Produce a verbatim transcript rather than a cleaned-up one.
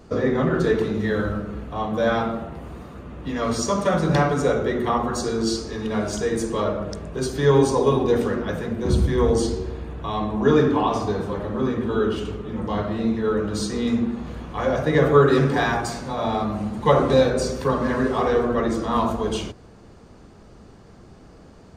Big undertaking here um, that, you know, sometimes it happens at big conferences in the United States, but this feels a little different. I think this feels um, really positive. Like, I'm really encouraged, you know, by being here and just seeing. I, I think I've heard impact um, quite a bit from every out of everybody's mouth, which